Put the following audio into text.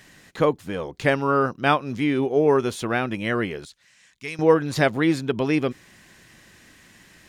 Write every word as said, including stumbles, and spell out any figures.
Cokeville, Kemmerer, Mountain View, or the surrounding areas. Game wardens have reason to believe a